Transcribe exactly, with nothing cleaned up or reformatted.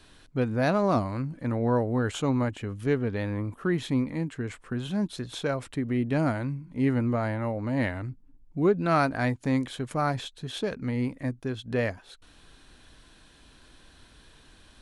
But that alone, in a world where so much of vivid and increasing interest presents itself to be done, even by an old man, would not, I think, suffice to set me at this desk.